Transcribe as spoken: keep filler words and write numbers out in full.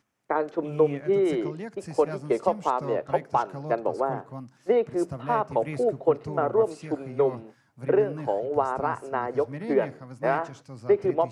การชุมนุมที่ที่คนที่เขียนข้อความเนี่ยเขาปั่นกันบอกว่านี่คือภาพของผู้คนที่มาร่วมชุมนุมเรื่องของวาระนายกเถื่อนนะนี่คือม็อบ